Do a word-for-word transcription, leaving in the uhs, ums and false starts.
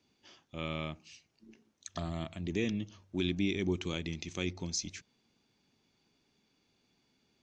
uh, uh, and then we'll be able to identify constituents.